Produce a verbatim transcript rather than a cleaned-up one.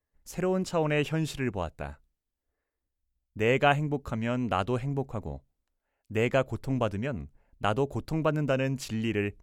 새로운 차원의 현실을 보았다. 내가 행복하면 나도 행복하고 내가 고통받으면 나도 고통받는다는 진리를